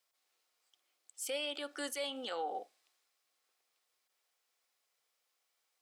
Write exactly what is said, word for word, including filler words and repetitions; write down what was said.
勢力全陽。